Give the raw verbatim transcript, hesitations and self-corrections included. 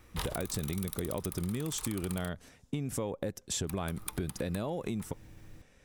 de uitzending, dan kan je altijd een mail sturen naar info at sublime punt n l. Info